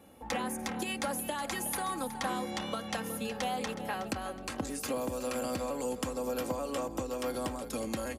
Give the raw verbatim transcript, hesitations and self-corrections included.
Braço que gosta de som no tal, bota fivela e cavalo. Destrava, da vem na galopada, vai levar lapada, vai gamar também.